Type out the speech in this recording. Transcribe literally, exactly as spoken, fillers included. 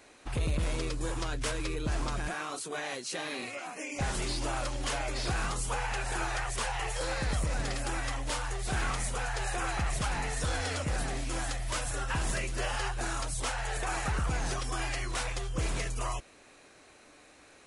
Can't hang with my Dougie like my pound swag chain. Pound swag, pound swag, pound swag, I say that. Pound swag, put your money right, we can throw.